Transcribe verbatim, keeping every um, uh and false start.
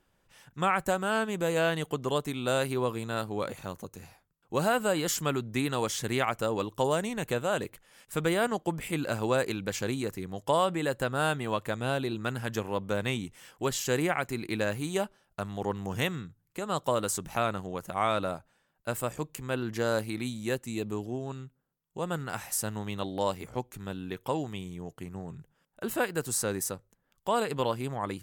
مع تمام بيان قدرة الله وغناه وإحاطته. وهذا يشمل الدين والشريعة والقوانين كذلك، فبيان قبح الأهواء البشرية مقابل تمام وكمال المنهج الرباني والشريعة الإلهية أمر مهم، كما قال سبحانه وتعالى: أفحكم الجاهلية يبغون ومن أحسن من الله حكما لقوم يوقنون. الفائدة السادسة: قال إبراهيم عليه